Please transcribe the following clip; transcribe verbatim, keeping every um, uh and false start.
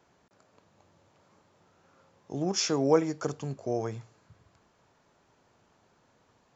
лучшее у ольги картунковой